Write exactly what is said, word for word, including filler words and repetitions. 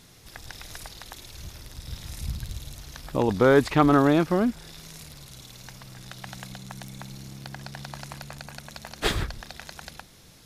All the birds coming around for him.